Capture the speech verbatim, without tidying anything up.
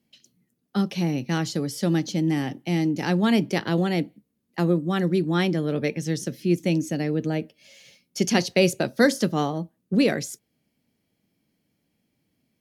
Okay, gosh, there was so much in that, and I wanted to I wanna I would wanna rewind a little bit 'cause there's a few things that I would like to touch base, but first of all, we are s